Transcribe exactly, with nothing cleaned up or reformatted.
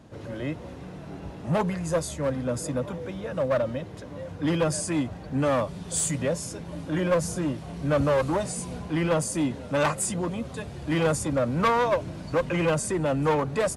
La mobilisation est lancée dans tout le pays, dans Wanamet, est lancée dans le sud-est, est lancée dans le nord-ouest, est lancée dans la Tibonite, est lancée dans le nord, donc est lancée dans le nord-est.